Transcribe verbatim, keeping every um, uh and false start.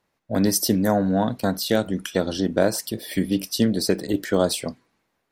On estime néanmoins qu'un tiers du clergé basque fut victime de cette épuration.